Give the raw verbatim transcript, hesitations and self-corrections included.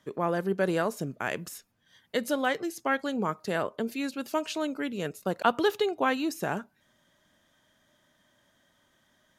while everybody else imbibes. It's a lightly sparkling mocktail infused with functional ingredients like uplifting guayusa